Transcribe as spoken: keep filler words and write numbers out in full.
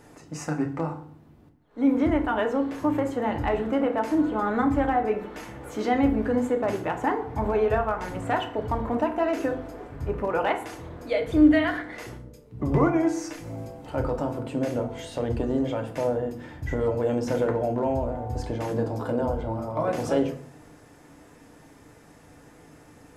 Ils ne savaient pas. LinkedIn est un réseau professionnel. Ajoutez des personnes qui ont un intérêt avec vous. Si jamais vous ne connaissez pas les personnes, envoyez-leur un message pour prendre contact avec eux. Et pour le reste, il y a Tinder. Bonus. Ah, Quentin, faut que tu m'aides là. Je suis sur LinkedIn, j'arrive pas. À... Je veux envoyer un message à Laurent Blanc euh, parce que j'ai envie d'être entraîneur et j'aimerais avoir ah ouais, des conseils.